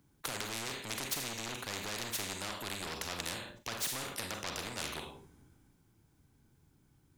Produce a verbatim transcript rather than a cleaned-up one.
കടുവയെ മികച്ച രീതിയിൽ കൈകാര്യം ചെയ്യുന്ന ഒരു യോദ്ധാവിന് പച്മർ എന്ന പദവി നൽകും.